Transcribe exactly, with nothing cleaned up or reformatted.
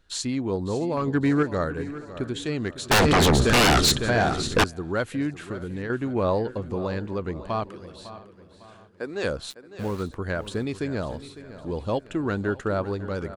Sea will no longer be regarded to the same extent as the refuge for the ne'er-do-well of the land-living populace. And this, more than perhaps anything else, will help to render traveling by the